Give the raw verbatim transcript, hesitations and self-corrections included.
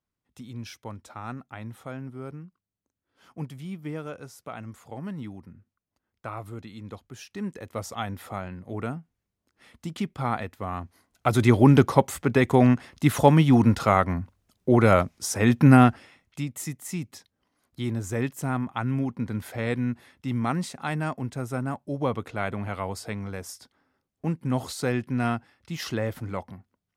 die Ihnen spontan einfallen würden? Und wie wäre es bei einem frommen Juden? Da würde Ihnen doch bestimmt etwas einfallen, oder? Die Kippa etwa, also die runde Kopfbedeckung, die fromme Juden tragen. Oder seltener die Tzitzit, jene seltsam anmutenden Fäden, die manch einer unter seiner Oberbekleidung heraushängen lässt. Und noch seltener die Schläfenlocken.